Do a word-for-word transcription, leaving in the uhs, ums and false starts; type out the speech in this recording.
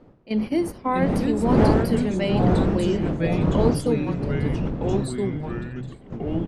In his heart, he wanted to remain with, also wanted to also wanted